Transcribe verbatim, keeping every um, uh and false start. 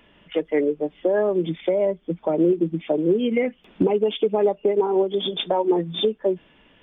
fraternização, de festas com amigos e famílias, mas acho que vale a pena hoje a gente dar umas dicas